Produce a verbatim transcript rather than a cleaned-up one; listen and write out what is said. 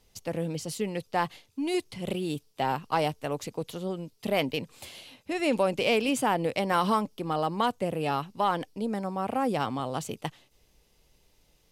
ryhmissä synnyttää nyt riittää ajatteluksi kutsutun trendin. Hyvinvointi ei lisäänny enää hankkimalla materiaa, vaan nimenomaan rajaamalla sitä.